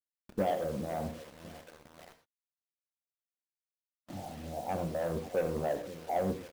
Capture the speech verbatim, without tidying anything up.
That um, um, I don't know, so like I was